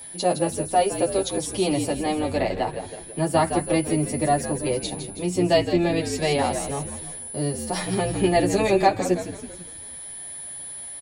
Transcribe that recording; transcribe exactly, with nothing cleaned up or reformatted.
da se ta ista točka skine sa dnevnog reda na zahtjev predsjednice gradskog vijeća. Mislim da je time već sve jasno. Stvarno ne razumijem kako se...